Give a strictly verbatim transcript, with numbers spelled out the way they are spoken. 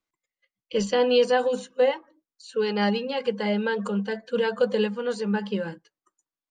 Esan iezaguzue zuen adinak eta eman kontakturako telefono zenbaki bat.